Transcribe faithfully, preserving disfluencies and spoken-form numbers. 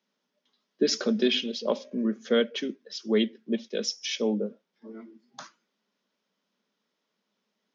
This condition is often referred to as weight lifter's shoulder.